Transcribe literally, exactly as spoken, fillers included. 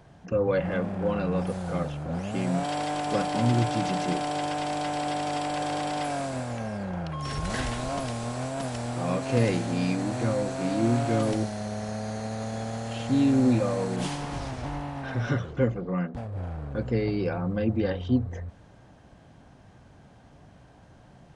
though I have won a lot of cars from him, but only G G T. Okay, here we go, here we go, here we go. Perfect run. Okay, uh, maybe I hit